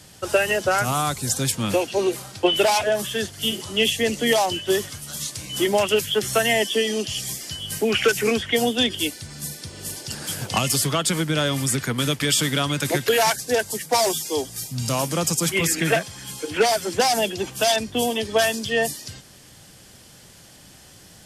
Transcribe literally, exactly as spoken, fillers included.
Antenie, tak? Tak, jesteśmy. To po, pozdrawiam wszystkich nieświętujących i może przestaniecie już puszczać ruskie muzyki. Ale to słuchacze wybierają muzykę, my do pierwszej gramy tak no jak... No to ja chcę jakąś polską. Dobra, to coś I polskiego. Zenek z akcentu niech będzie.